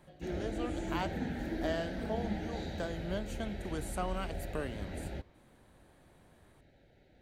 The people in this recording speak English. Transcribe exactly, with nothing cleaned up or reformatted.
The lizard adds a whole new dimension to a sauna experience.